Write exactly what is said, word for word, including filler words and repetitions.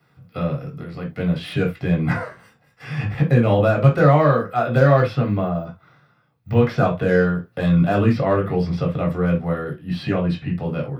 uh, there's like been a shift in in all that. But there are uh, there are some uh, books out there, and at least articles and stuff that I've read, where you see all these people that were